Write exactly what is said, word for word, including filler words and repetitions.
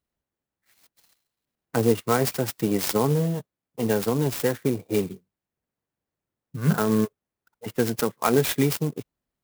Also, ich weiß, dass die Sonne in der Sonne ist sehr viel Helium. Mhm. Ähm, kann ich das jetzt auf alles schließen? Ich